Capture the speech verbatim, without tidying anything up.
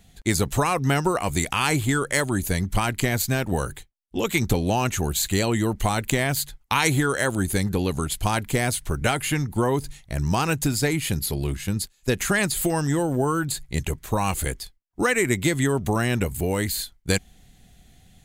is a proud member of the I Hear Everything Podcast Network. Looking to launch or scale your podcast? I Hear Everything delivers podcast production, growth, and monetization solutions that transform your words into profit. Ready to give your brand a voice? Then